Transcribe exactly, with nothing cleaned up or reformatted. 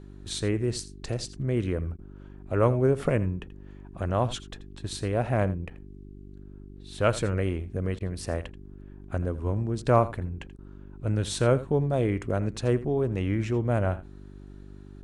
to see this test medium along with a friend and asked to see a hand. Certainly, the medium said, and the room was darkened, and the circle made round the table in the usual manner.